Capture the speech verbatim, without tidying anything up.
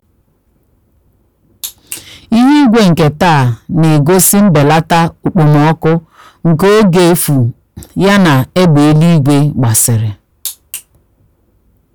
Ihu igwe nke taa na-egosi mbelata okpomọkụ nke oge efu yana egbe eluigwe gbasara.